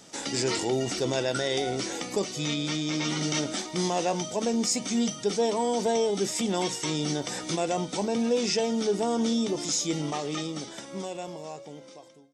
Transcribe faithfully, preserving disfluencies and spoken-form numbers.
Je trouve que madame est coquine. Madame promène ses cuites de verre en verre, de fine en fine. Madame promène les gènes de vingt mille officiers de marine. Madame raconte partout.